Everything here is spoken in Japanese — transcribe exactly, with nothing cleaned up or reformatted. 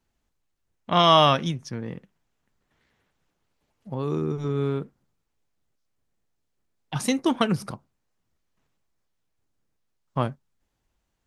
ああ、いいですよね。おー。あ、戦闘もあるんですか？はい。